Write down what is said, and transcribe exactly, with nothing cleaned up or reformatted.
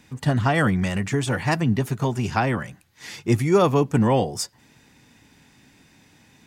ten hiring managers are having difficulty hiring. If you have open roles,